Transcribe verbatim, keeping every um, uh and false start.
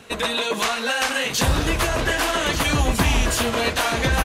दिल वाला रे जल्दी कर दे हाँ क्यों बीच में टांगा